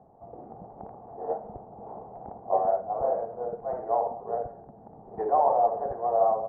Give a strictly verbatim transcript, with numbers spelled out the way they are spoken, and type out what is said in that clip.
All right, now let's make it off the record. You know what I'll tell you what I'll